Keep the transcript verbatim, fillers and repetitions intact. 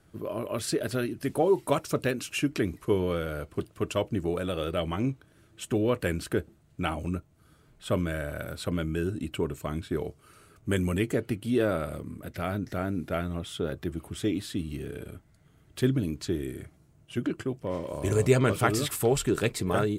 Og, og se, altså, det går jo godt for dansk cykling på, øh, på, på topniveau allerede. Der er jo mange store danske navne, som er, som er med i Tour de France i år. Men må ikke, at det giver, at der er, der er, der er også, at det vil kunne ses i øh, tilmelding til cykelklubber og... Ved du hvad, det har man faktisk forsket rigtig meget ja. i.